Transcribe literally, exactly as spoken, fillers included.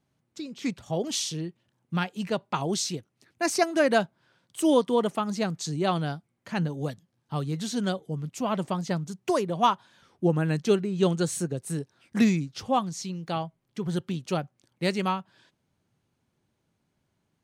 进去同时买一个保险。那相对的做多的方向只要呢看得稳，好，也就是呢我们抓的方向是对的话，我们呢就利用这四个字屡创新高，就不是必赚，了解吗？